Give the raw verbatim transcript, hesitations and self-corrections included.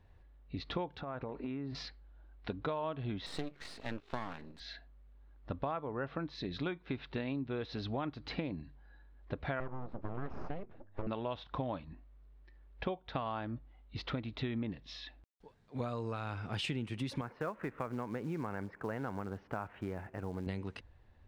His talk title is The God Who Seeks and Finds. The Bible reference is Luke fifteen, verses one to ten, the parables of the lost sheep and the lost coin. Talk time is twenty-two minutes. Well, uh, I should introduce myself if I've not met you. My name's Glenn. I'm one of the staff here at Ormond Anglican.